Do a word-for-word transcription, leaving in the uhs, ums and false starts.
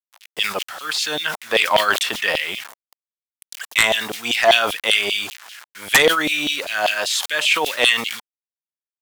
in the person they are today. And we have a very uh, special and